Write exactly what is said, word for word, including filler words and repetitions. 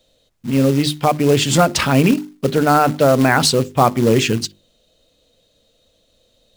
You know, these populations are not tiny, but they're not uh, massive populations.